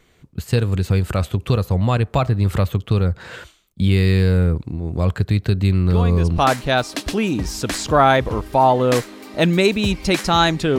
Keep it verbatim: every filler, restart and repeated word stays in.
servere sau infrastructura sau mare parte din infrastructură e alcătuită din... Enjoying this podcast, please subscribe or follow and maybe take time to